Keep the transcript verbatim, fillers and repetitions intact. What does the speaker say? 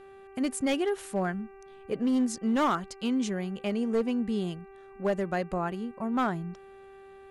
In its negative form, it means not injuring any living being, whether by body or mind.